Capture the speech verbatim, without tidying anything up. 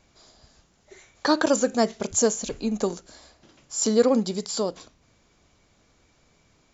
как разогнать процессор интел celeron девятьсот